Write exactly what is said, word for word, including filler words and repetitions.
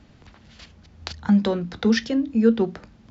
антон птушкин ютуб